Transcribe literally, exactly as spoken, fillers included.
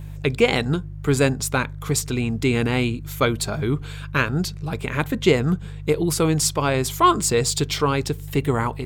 again presents that crystalline D N A photo, and, like it had for Jim, it also inspires Francis to try to figure out its